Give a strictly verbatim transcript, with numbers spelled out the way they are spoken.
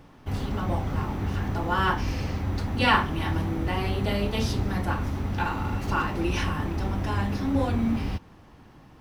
ที่มาบอกเรานะคะแต่ว่าทุกอย่างเนี่ยมันได้ได้ได้คิดมาจากฝ่ายบริหารกรรมการข้างบน